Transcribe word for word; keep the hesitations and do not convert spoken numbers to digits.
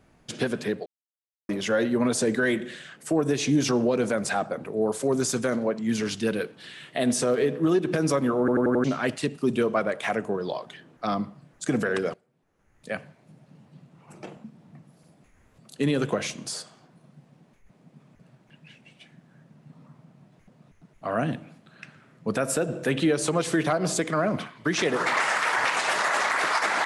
pivot table these, right? You want to say, great, for this user, what events happened, or for this event, what users did it. And so it really depends on your organization. I typically do it by that category log. Um, it's going to vary though. Yeah. Any other questions? All right. With that said, thank you guys so much for your time and sticking around. Appreciate it.